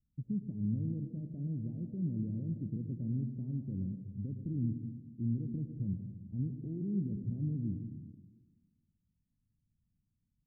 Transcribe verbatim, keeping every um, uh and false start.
इसवी शहाण्णव वर्सा ताणें जायत्या मलयाळम चित्रपटांनी काम केलें. द प्रिन्स, इंद्रप्रस्थम आनी ओरू यथ्रामोझी.